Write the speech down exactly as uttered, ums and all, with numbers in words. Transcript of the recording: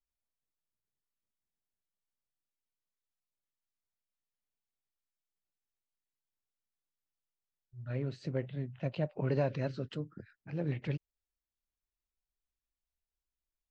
भाई उससे बेटर इतना कि आप उड़ जाते यार, सोचो मतलब लिटरली।